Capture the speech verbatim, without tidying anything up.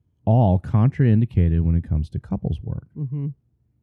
all contraindicated when it comes to couples work. Mm-hmm.